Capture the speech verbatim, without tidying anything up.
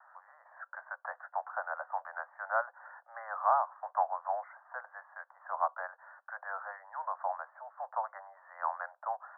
Oui, ce que ce texte entraîne à l'Assemblée nationale, mais rares sont en revanche celles et ceux qui se rappellent que des réunions d'information sont organisées en même temps